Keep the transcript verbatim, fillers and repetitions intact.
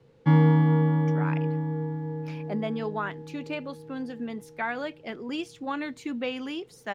dried. And then you'll want two tablespoons of minced garlic, at least one or two bay leaves.